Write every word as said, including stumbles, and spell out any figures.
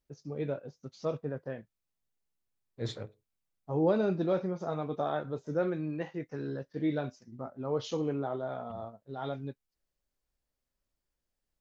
اسمه ايه ده، استفسار كده تاني. اسأل. هو انا دلوقتي مثلا انا بتاع، بس ده من ناحيه الفريلانسنج بقى، اللي هو الشغل اللي على اللي على النت.